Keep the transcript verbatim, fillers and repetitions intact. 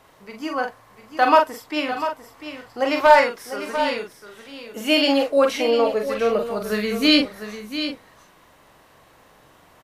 Победила. Томаты спеют, Томаты спеют наливаются, наливаются зреют. Зелени очень Зелени много, зеленых вот завези. Вот завези.